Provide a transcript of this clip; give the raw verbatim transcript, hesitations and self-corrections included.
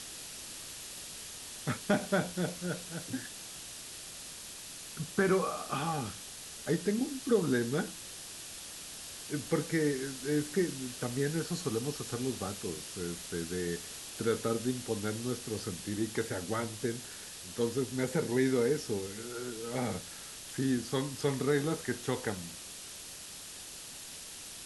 Pero ah, ahí tengo un problema, eh, porque es que también eso solemos hacer los vatos, este, de tratar de imponer nuestro sentir y que se aguanten. Entonces me hace ruido eso. eh, ah, sí, son, son reglas que chocan.